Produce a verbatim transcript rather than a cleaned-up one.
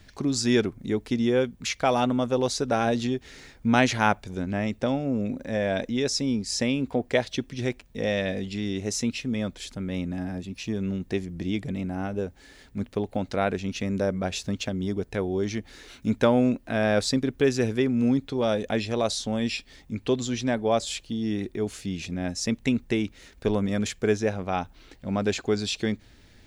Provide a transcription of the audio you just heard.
cruzeiro e eu queria escalar numa velocidade mais rápida, né? Então, é, e assim, sem qualquer tipo de, é, de ressentimentos também, né? A gente não teve briga nem nada, muito pelo contrário, a gente ainda é bastante amigo até hoje. Então, é, eu sempre preservei muito a, as relações em todos os negócios que eu fiz, né? Sempre tentei, pelo menos, preservar. É uma das coisas que eu